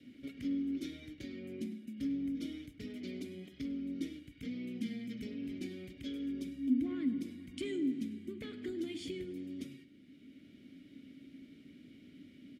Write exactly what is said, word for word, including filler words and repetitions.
One, two, buckle my shoe.